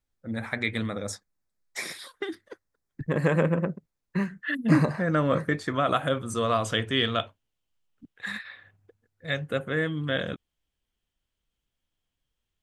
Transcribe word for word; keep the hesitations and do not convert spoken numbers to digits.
بنحجج المدرسة. هنا ما وقفتش بقى لا حفظ ولا عصايتين، لا. انت فاهم.